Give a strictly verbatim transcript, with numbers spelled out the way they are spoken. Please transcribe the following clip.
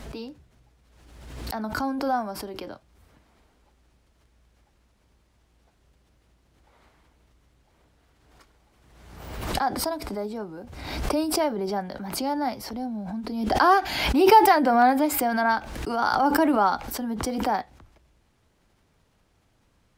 っていい？あのカウントダウンはするけど。あ、出さなくて大丈夫？天一ライブでジャンル間違いない。それはもう本当にやりたい。あ、リカちゃんとまなざしさよなら。うわ、わかるわ。それめっちゃやりたい。